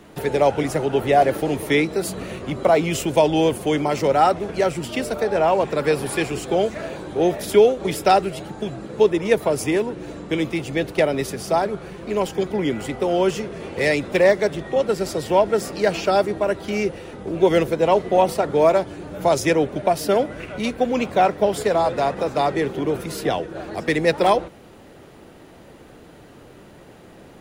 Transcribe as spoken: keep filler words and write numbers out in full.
Federal Polícia Rodoviária foram feitas e para isso o valor foi majorado e a Justiça Federal, através do Sejuscom, oficiou o Estado de que poderia fazê-lo pelo entendimento que era necessário e nós concluímos. Então hoje é a entrega de todas essas obras e a chave para que o governo federal possa agora fazer a ocupação e comunicar qual será a data da abertura oficial. A perimetral